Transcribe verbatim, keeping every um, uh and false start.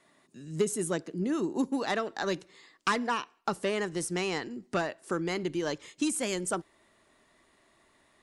this is like new. I don't like, I'm not a fan of this man, but for men to be like, he's saying something